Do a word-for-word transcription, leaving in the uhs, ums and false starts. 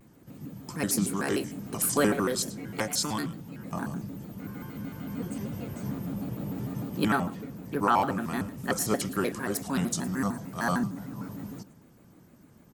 This is right. The flavor is excellent. Um, you know, you're robbing them, man. That's such a great price point. It's unreal. Um,